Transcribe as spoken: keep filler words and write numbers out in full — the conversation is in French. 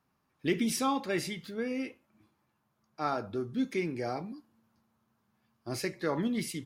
L'épicentre est situé à de Buckingham, un secteur municipal